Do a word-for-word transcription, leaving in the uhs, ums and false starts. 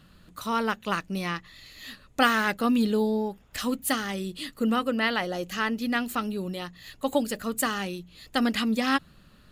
ข้อหลักๆเนี่ยปลาก็มีลูกเข้าใจคุณพ่อคุณแม่หลายๆท่านที่นั่งฟังอยู่เนี่ยก็คงจะเข้าใจแต่มันทำยาก